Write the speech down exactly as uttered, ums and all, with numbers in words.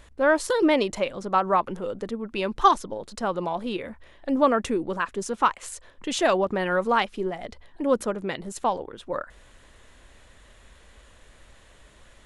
There are so many tales about Robin Hood that it would be impossible to tell them all here, and one or two will have to suffice, to show what manner of life he led, and what sort of men his followers were.